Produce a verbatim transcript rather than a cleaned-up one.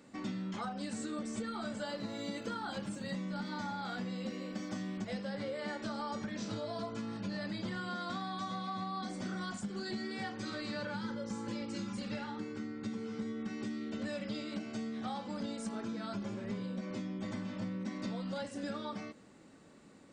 А внизу все залито цветами. Это лето пришло для меня. Здравствуй, лето, я рада встретить тебя. Нырни, окунись в океан, нырни. Он возьмет